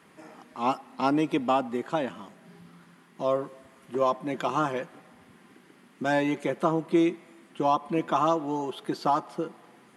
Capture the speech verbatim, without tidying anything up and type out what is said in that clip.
आ, आने के बाद देखा यहाँ, और जो आपने कहा है, मैं ये कहता हूँ कि जो आपने कहा वो उसके साथ